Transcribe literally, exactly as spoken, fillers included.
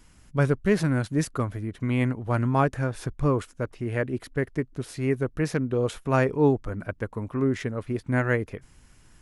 By the prisoner's discomfited mien, one might have supposed that he had expected to see the prison doors fly open at the conclusion of his narrative.